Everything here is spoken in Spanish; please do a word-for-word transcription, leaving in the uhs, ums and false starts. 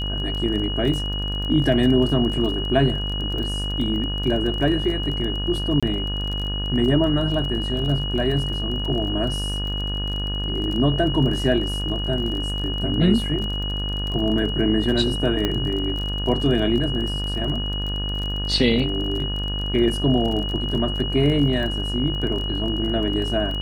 de aquí de mi país. Y también me gustan mucho los de playa. Entonces, y las de playa, fíjate que justo me, me llaman más la atención las playas que son como más, eh, no tan comerciales, no tan, este, tan mainstream. Como me mencionas esta de, de Puerto de Galinas, me dices que se llama. Sí. Eh, que es como un poquito más pequeñas, así, pero que son de una belleza